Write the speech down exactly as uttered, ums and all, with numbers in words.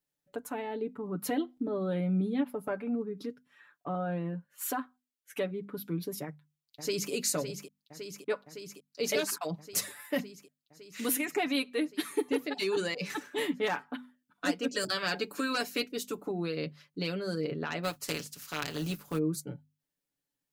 Der tager jeg lige på hotel med øh, Mia for fucking uhyggeligt, og øh, så skal vi på spøgelsesjagt. Ja. Så I skal ikke sove? Så I skal, så I skal, jo. Så I skal, I skal ikke sove? Måske skal vi ikke det. Det finder vi ud af. Ja. Nej, det glæder jeg mig. Og det kunne jo være fedt, hvis du kunne øh, lave noget øh, live-optagelse fra, eller lige prøve sådan.